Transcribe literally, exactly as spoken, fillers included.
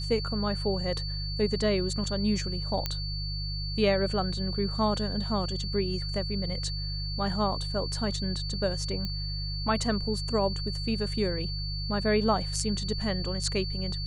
thick on my forehead, though the day was not unusually hot. The air of London grew harder and harder to breathe with every minute. My heart felt tightened to bursting. My temples throbbed with fever fury. My very life seemed to depend on escaping into